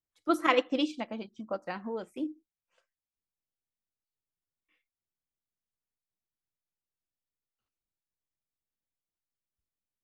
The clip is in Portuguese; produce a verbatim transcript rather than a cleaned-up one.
Tipo os Hare Krishna que a gente encontra na rua, assim.